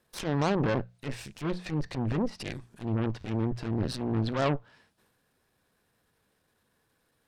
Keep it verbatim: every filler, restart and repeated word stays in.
Just a reminder, if Josephine's convinced you and you want to be an intern at Zoom as well,